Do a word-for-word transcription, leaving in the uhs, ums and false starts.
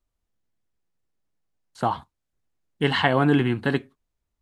صح. ايه الحيوان اللي بيمتلك